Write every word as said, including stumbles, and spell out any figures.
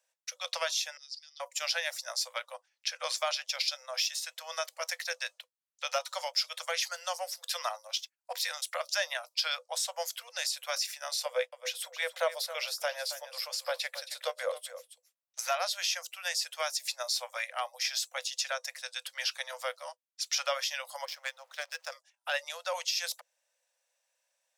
przygotować się na zmianę obciążenia finansowego czy rozważyć oszczędności z tytułu nadpłaty kredytu. Dodatkowo przygotowaliśmy nową funkcjonalność, opcję sprawdzenia, czy osobom w trudnej sytuacji finansowej przysługuje prawo skorzystania z funduszu wsparcia kredytobiorców. Znalazłeś się w trudnej sytuacji finansowej, a musisz spłacić ratę kredytu mieszkaniowego, sprzedałeś nieruchomość objętą kredytem, ale nie udało Ci się spłacić